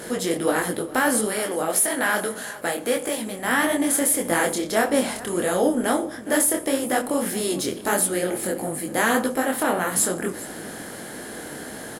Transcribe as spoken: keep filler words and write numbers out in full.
O de Eduardo Pazuello ao Senado vai determinar a necessidade de abertura ou não da C P I da Covid. Pazuello foi convidado para falar sobre o